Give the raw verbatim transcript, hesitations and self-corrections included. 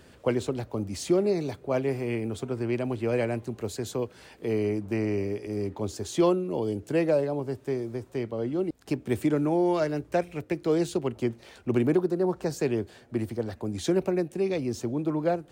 cuáles son las condiciones en las cuales eh, nosotros debiéramos llevar adelante un proceso eh, de eh, concesión o de entrega, digamos, de este, de este pabellón. Que prefiero no adelantar respecto de eso, porque lo primero que tenemos que hacer es verificar las condiciones para la entrega y, en segundo lugar,